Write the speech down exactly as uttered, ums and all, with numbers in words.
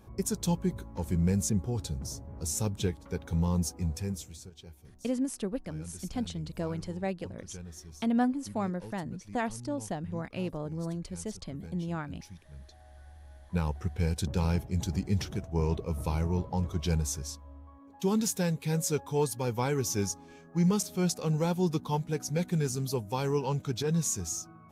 It's a topic of immense importance, a subject that commands intense research efforts. It is Mister Wickham's intention to go into the regulars, and among his former friends, there are still some who are able and willing to assist him in the army. Now prepare to dive into the intricate world of viral oncogenesis. To understand cancer caused by viruses, we must first unravel the complex mechanisms of viral oncogenesis.